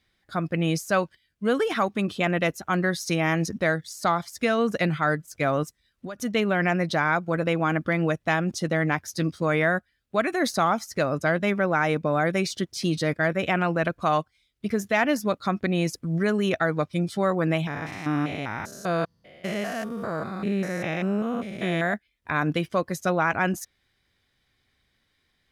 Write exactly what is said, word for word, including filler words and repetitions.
companies. So really helping candidates understand their soft skills and hard skills. What did they learn on the job? What do they want to bring with them to their next employer? What are their soft skills? Are they reliable? Are they strategic? Are they analytical? Because that is what companies really are looking for when they have. So, um, they focused a lot on